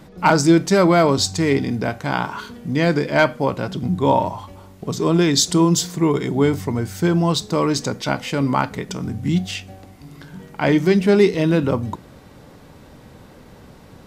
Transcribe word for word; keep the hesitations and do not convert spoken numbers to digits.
As the hotel where I was staying in Dakar, near the airport at Ngor, was only a stone's throw away from a famous tourist attraction market on the beach, I eventually ended up